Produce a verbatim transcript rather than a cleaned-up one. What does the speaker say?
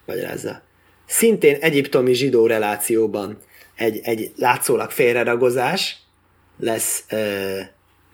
Magyarázza. Szintén egyiptomi zsidó relációban egy, egy látszólag félreragozás lesz,